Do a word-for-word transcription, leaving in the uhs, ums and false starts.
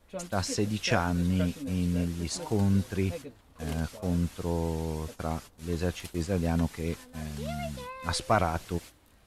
da sedici anni negli scontri eh, contro tra l'esercito israeliano che eh, ha sparato